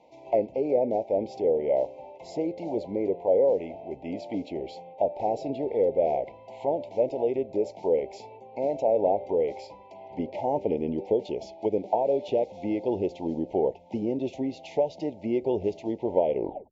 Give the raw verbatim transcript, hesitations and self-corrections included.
and A M F M stereo. Safety was made a priority with these features: a passenger airbag, front ventilated disc brakes, anti-lock brakes. Be confident in your purchase with an AutoCheck Vehicle History Report, the industry's trusted vehicle history provider.